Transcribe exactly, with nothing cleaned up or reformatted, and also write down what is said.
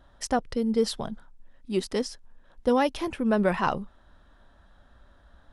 stopped in this one. Use this, though I can't remember how.